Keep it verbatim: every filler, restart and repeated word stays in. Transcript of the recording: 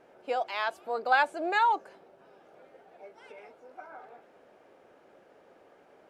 He'll ask for a glass of milk.